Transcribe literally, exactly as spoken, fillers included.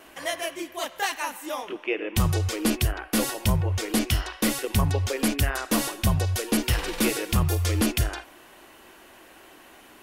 Le dedico esta canción. Tú quieres mambo felina, tomo mambo felina. Esto es mambo felina, vamos al mambo felina. Tú quieres mambo felina.